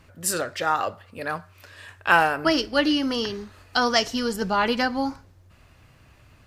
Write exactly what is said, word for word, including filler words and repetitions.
this is our job, you know? Um, Wait, what do you mean? Oh, like he was the body double?